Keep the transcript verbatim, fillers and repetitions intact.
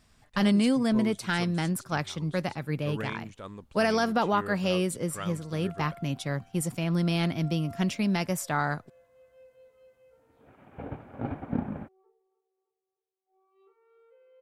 and a new limited-time men's collection for the everyday guy. What I love about Walker Hayes is his laid-back nature. He's a family man, and being a country megastar.